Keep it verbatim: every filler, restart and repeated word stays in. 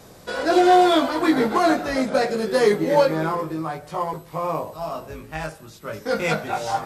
No, no, no, no, man, we been running things back in the day, boy. Yeah, man, I would have been like Tom Paul. Oh, them hats was straight pimpish.